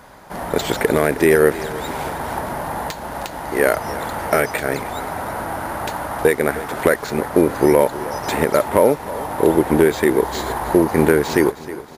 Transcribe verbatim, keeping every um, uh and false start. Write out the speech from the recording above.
Let's just get an idea of, yeah, okay. They're going to have to flex an awful lot to hit that pole. All we can do is see what's, all we can do is see what's